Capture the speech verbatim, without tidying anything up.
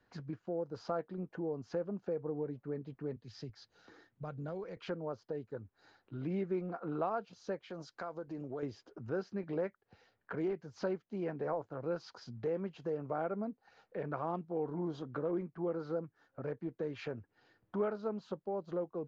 before the cycling tour on seventh February twenty twenty-six, but no action was taken, leaving large sections covered in waste. This neglect created safety and health risks, damaged the environment, and harmed Pauru's growing tourism reputation. Tourism supports local